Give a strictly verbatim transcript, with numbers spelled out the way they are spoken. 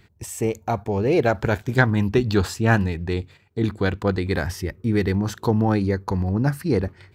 se apodera prácticamente Josiane de el cuerpo de Gracia y veremos cómo ella, como una fiera,